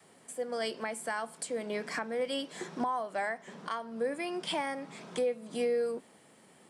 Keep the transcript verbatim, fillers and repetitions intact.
Assimilate myself to a new community. Moreover, um, moving can give you